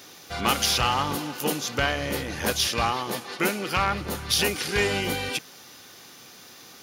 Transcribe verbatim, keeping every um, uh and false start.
Maar 's avonds bij het slapen gaan zingt Greetje